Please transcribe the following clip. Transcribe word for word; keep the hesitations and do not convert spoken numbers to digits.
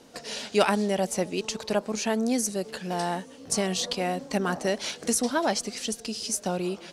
Joanny Racewicz, która porusza niezwykle ciężkie tematy. Gdy słuchałaś tych wszystkich historii,